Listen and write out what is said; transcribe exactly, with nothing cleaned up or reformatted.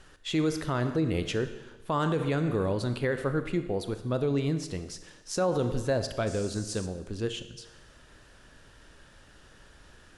She was kindly natured, fond of young girls, and cared for her pupils with motherly instincts seldom possessed by those in similar positions.